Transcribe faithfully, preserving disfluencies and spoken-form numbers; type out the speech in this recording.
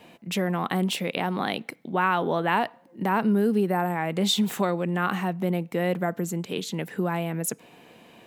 journal entry. I'm like, wow, well, that that movie that I auditioned for would not have been a good representation of who I am as a